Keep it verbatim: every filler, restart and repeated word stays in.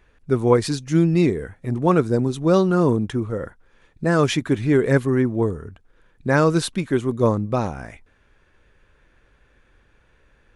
The voices drew near, and one of them was well known to her. Now she could hear every word. Now the speakers were gone by.